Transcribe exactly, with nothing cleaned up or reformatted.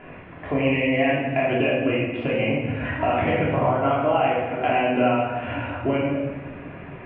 cleaning and evidently singing uh, for Hard Knock Live. And uh, when